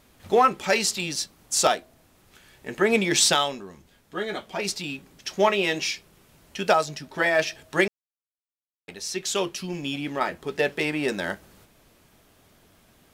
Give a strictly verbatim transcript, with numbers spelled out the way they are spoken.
Go on Paiste site and bring in your sound room. Bring in a Paiste twenty inch two thousand two Crash. Bring a six oh two medium ride. Put that baby in there.